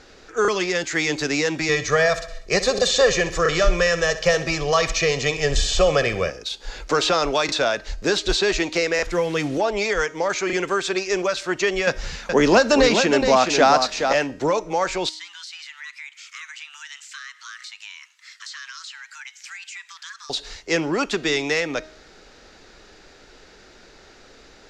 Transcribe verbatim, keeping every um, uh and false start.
Early entry into the N B A draft, it's a decision for a young man that can be life-changing in so many ways. For Hassan Whiteside, this decision came after only one year at Marshall University in West Virginia, where he led the nation in block shots and broke Marshall's single-season record, averaging more than five blocks a game. Hassan also recorded three triple-doubles en route to being named the